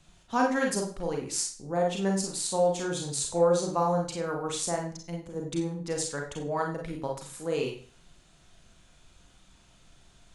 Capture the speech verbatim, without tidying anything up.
Hundreds of police, regiments of soldiers, and scores of volunteers were sent into the doomed district to warn the people to flee.